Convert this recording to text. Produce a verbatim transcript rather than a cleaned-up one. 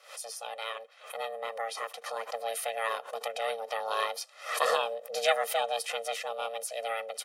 to slow down, and then the members have to collectively figure out what they're doing with their lives. Um, did you ever feel those transitional moments either in between